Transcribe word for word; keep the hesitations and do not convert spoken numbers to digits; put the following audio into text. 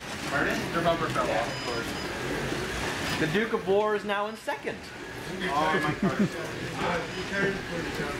Pardon? Your bumper fell yeah. off, of course. The Duke of War is now in second. Oh, my car.